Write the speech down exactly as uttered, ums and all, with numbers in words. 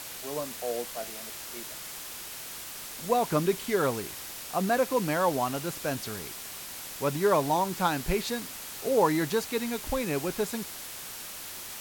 will unfold by the end of the season. Welcome to Curaleaf, a medical marijuana dispensary. Whether you're a long-time patient or you're just getting acquainted with this incredible